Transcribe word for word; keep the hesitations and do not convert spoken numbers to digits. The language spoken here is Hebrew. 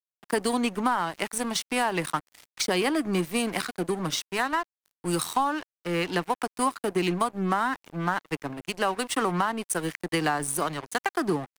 הכדור נגמר, איך זה משפיע עליך. כשהילד מבין איך הכדור משפיע עליו, הוא יכול אה, לבוא פתוח כדי ללמוד מה, מה, וגם להגיד להורים שלו מה אני צריך כדי לעזור. אני רוצה את הכדור,